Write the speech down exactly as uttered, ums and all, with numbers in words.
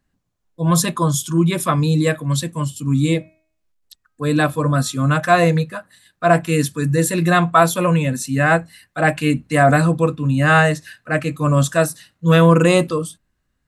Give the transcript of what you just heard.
cómo se construye familia, cómo se construye pues la formación académica para que después des el gran paso a la universidad, para que te abras oportunidades, para que conozcas nuevos retos.